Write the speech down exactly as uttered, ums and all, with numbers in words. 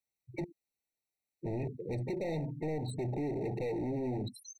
Est-ce que tu as un plan de ce que tu as eu